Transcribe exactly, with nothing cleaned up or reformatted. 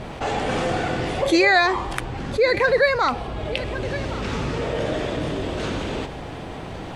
Kira, Kira, come to Grandma. Kira, come to Grandma.